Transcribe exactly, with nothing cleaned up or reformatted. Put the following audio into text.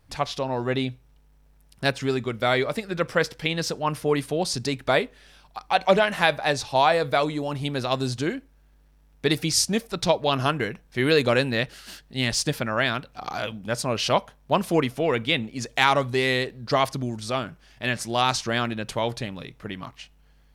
touched on already. That's really good value. I think the depressed penis at one forty-four, Sadiq Bey. I, I don't have as high a value on him as others do. But if he sniffed the top one hundred, if he really got in there, yeah, sniffing around, uh, that's not a shock. one forty-four, again, is out of their draftable zone. And it's last round in a twelve-team league, pretty much.